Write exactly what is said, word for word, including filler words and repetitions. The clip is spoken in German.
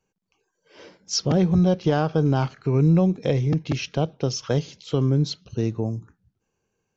Zweihundert Jahre nach Gründung erhielt die Stadt das Recht zur Münzprägung.